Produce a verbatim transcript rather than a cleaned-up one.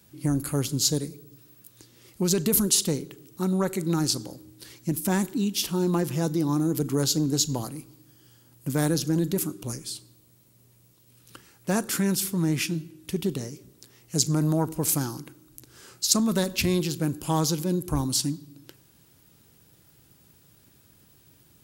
here in Carson City. It was a different state, unrecognizable. In fact, each time I've had the honor of addressing this body, Nevada's been a different place. That transformation to today has been more profound. Some of that change has been positive and promising.